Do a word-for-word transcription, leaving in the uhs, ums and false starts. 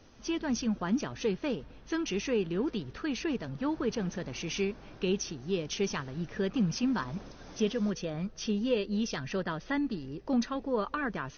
阶段性缓缴税费、增值税留抵退税等优惠政策的实施，给企业吃下了一颗定心丸。截至目前，企业已享受到三笔共超过 二点